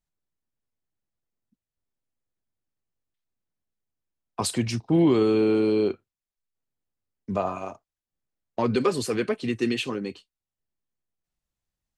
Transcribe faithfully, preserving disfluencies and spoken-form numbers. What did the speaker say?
Parce que du coup, euh, bah, en- de base, on savait pas qu'il était méchant, le mec.